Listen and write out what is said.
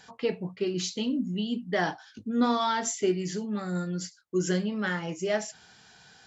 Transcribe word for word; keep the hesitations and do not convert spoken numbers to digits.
Por quê? Porque eles têm vida. Nós, seres humanos, os animais e as